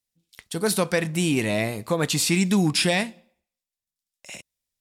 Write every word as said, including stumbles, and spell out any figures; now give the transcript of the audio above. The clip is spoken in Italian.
Cioè questo per dire come ci si riduce